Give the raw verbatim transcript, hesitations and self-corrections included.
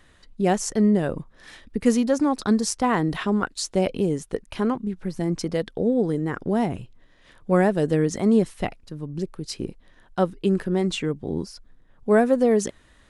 Yes and no, because he does not understand how much there is that cannot be presented at all in that way. Wherever there is any effect of obliquity, of incommensurables, wherever there is